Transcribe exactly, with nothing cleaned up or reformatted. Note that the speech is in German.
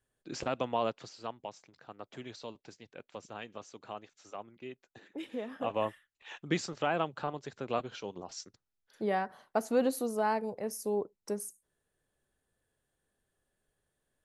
selber mal etwas zusammenbasteln kann. Natürlich sollte es nicht etwas sein, was so gar nicht zusammengeht, ja. aber ein bisschen Freiraum kann man sich da, glaube ich, schon lassen. Ja, was würdest du sagen, ist so das